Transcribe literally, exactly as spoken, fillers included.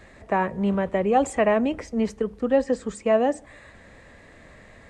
Ni materials ceràmics ni estructures associades